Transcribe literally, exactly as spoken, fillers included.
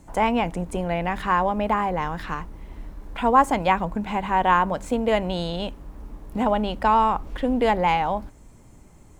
แจ้งอย่างจริงๆเลยนะคะว่าไม่ได้แล้วค่ะเพราะว่าสัญญาของคุณแพรธาราหมดสิ้นเดือนนี้และวันนี้ก็ครึ่งเดือนแล้ว